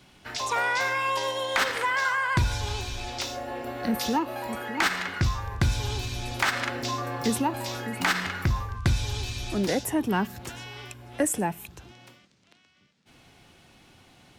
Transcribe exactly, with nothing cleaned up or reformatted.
It's left. It's left. It's left. Und jetzt hat left. Es left.